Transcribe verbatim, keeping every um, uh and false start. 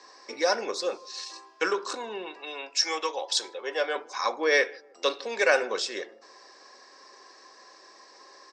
얘기하는 것은 별로 큰 음, 중요도가 없습니다. 왜냐하면 과거의 어떤 통계라는 것이